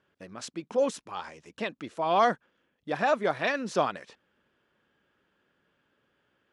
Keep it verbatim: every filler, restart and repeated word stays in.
They must be close by. They can't be far. You have your hands on it.